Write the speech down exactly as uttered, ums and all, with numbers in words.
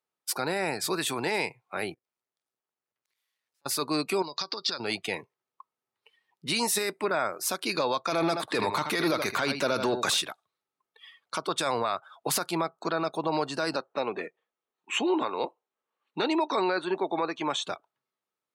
ですかね。そうでしょうね。はい。早速、今日の加トちゃんの意見。人生プラン、先がわからなくても書けるだけ書いたらどうかしら。加トちゃんはお先真っ暗な子供時代だったので、そうなの？何も考えずにここまで来ました。